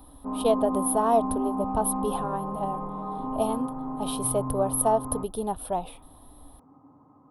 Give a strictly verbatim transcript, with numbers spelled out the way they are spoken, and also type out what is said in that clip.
She had a desire to leave the past behind her and, as she said to herself, to begin afresh.